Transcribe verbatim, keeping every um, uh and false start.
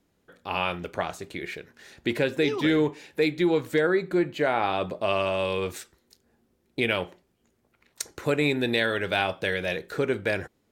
on the prosecution, because they really? do they do a very good job of, you know, putting the narrative out there that it could have been